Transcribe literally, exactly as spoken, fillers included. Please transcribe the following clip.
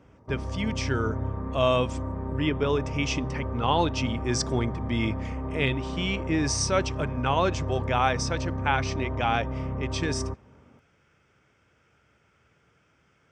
the future of rehabilitation technology is going to be. And he is such a knowledgeable guy, such a passionate guy. It just